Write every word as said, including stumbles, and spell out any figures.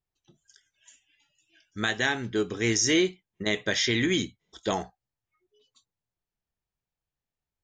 Madame de Brézé n'est pas chez lui, pourtant.